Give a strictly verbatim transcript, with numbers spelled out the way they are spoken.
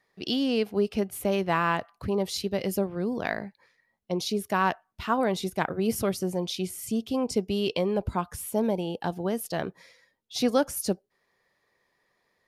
Eve, we could say that Queen of Sheba is a ruler, and she's got power and she's got resources, and she's seeking to be in the proximity of wisdom. She looks to